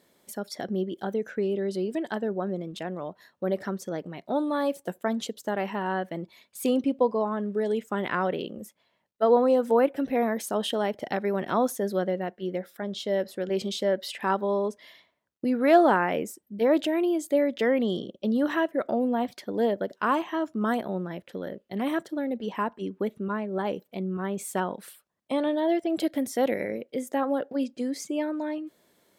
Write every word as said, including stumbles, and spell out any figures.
myself to maybe other creators or even other women in general when it comes to like my own life, the friendships that I have, and seeing people go on really fun outings. But when we avoid comparing our social life to everyone else's, whether that be their friendships, relationships, travels, we realize their journey is their journey and you have your own life to live. Like I have my own life to live and I have to learn to be happy with my life and myself. And another thing to consider is that what we do see online,